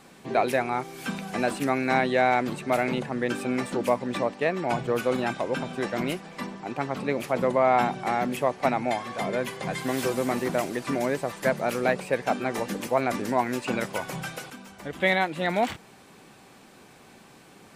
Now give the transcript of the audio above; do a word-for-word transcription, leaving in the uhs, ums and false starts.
Daldanga nasimangna ya Semarang ni convention soba ko misotken mo jordol yang pabo khatil kangni antang khatile ong phadoba misot phana mo da nasimang jordol mandi ta ong gitmo le subscribe aru like share khatna gol na bimo angni channel ko repengna singamo